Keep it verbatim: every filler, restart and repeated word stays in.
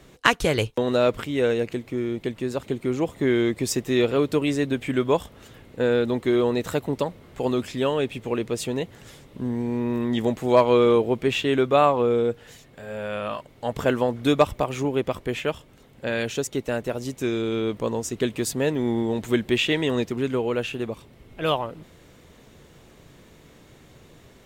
à Calais. On a appris euh, il y a quelques, quelques heures, quelques jours que, que c'était réautorisé depuis le bord. Euh, donc euh, on est très contents pour nos clients et puis pour les passionnés. Mmh, ils vont pouvoir euh, repêcher le bar euh, euh, en prélevant deux bars par jour et par pêcheur. Euh, chose qui était interdite euh, pendant ces quelques semaines où on pouvait le pêcher mais on était obligé de le relâcher les bars. Alors,